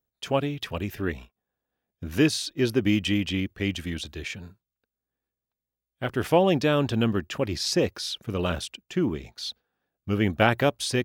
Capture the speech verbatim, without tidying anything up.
twenty twenty-three. This is the B G G Page Views edition. After falling down to number twenty-six for the last two weeks, moving back up six